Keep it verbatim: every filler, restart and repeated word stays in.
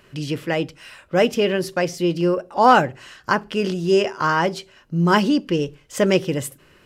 DJ flight right here on spice radio. और आपके लिए आज माही पे समय की रस्ते